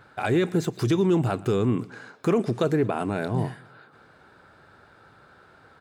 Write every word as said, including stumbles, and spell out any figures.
아이엠에프에서 구제금융 받은 그런 국가들이 많아요. 네.